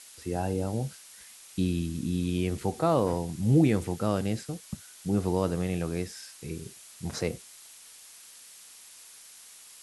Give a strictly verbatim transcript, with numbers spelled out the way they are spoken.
sociedad, digamos, y, y enfocado, muy enfocado en eso, muy enfocado también en lo que es, eh, no sé,